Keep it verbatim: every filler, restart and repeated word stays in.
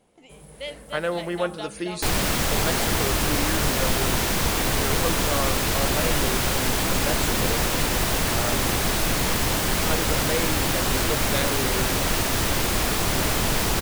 I know when we went to the feast in Mexico a few years ago, we were hosting our, our landlord in Mexico. Um, I was amazed as we looked down there.